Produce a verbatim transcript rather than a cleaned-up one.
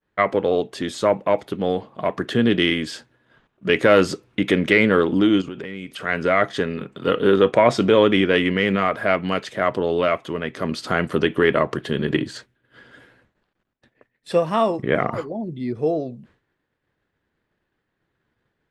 capital to suboptimal opportunities because you can gain or lose with any transaction. There's a possibility that you may not have much capital left when it comes time for the great opportunities. So how, yeah. how long do you hold